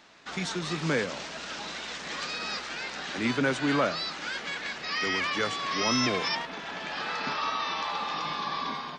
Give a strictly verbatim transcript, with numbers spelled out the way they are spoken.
Pieces of mail. And even as we left, there was just one more.